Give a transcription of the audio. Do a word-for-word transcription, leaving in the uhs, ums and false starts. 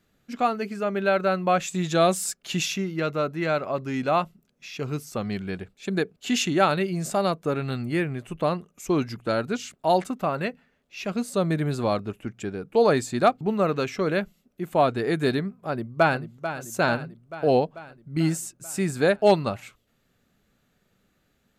Çocuk halindeki zamirlerden başlayacağız. Kişi ya da diğer adıyla şahıs zamirleri. Şimdi kişi yani insan adlarının yerini tutan sözcüklerdir. altı tane şahıs zamirimiz vardır Türkçe'de. Dolayısıyla bunları da şöyle ifade edelim. Hani ben, ben sen, ben, o, ben, biz, ben, siz ve onlar.